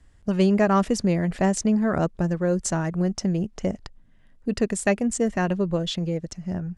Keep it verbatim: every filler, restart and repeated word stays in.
Levine got off his mare and, fastening her up by the roadside, went to meet Tit, who took a second scythe out of a bush and gave it to him.